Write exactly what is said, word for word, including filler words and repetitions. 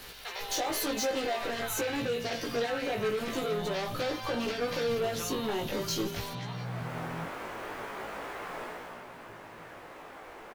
Ciò suggerì la creazione dei particolari labirinti del gioco con i loro corridoi simmetrici.